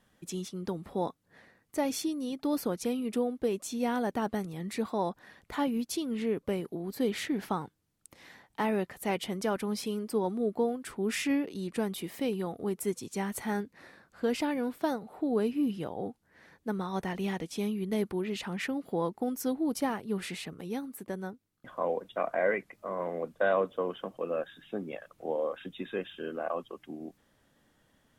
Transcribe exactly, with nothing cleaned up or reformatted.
惊心动魄。在悉尼多所监狱中被羁押了大半年之后，他于近日被无罪释放。Eric 在惩教中心做木工、厨师，以赚取费用为自己加餐，和杀人犯互为狱友。那么澳大利亚的监狱内部日常生活、工资、物价又是什么样子的呢？你好，我叫 Eric， 嗯，我在澳洲生活了十四年，我十七岁时来澳洲读